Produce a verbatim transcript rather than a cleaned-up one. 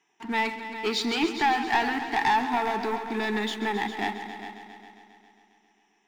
meg, és nézte az előtte elhaladó különös menetet.